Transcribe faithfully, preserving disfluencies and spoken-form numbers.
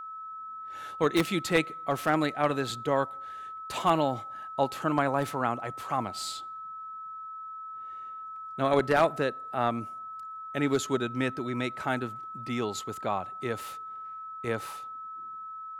Lord, if you take our family out of this dark tunnel, I'll turn my life around, I promise. Now, I would doubt that um, any of us would admit that we make kind of deals with God. If, if,